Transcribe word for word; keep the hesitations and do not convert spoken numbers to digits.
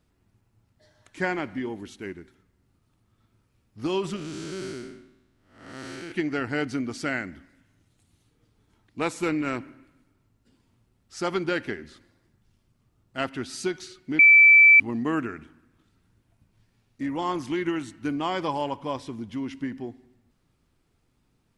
cannot be overstated. Those who are sticking their heads in the sand, less than uh, seven decades after six million were murdered, Iran's leaders deny the Holocaust of the Jewish people,